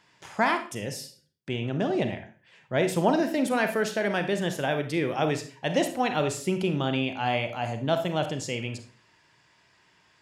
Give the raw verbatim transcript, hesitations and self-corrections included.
practice being a millionaire, right? So one of the things when I first started my business that I would do, I was, at this point, I was sinking money. I, I had nothing left in savings.